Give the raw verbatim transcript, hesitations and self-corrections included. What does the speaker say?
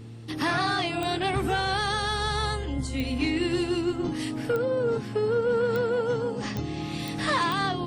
I wanna run to you. Ooh, ooh.